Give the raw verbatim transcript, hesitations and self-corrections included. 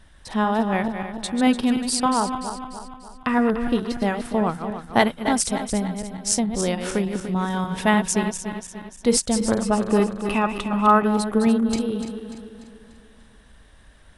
however, to make him sob. I repeat, therefore, that it must have been simply a freak of my own fancies, distempered by good Captain Hardy's green tea.